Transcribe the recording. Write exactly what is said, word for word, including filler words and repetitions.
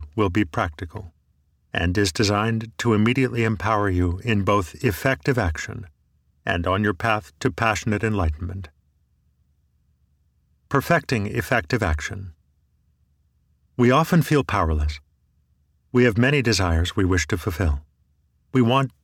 will be practical and is designed to immediately empower you in both effective action and on your path to passionate enlightenment. Perfecting effective action. We often feel powerless. We have many desires we wish to fulfill. We want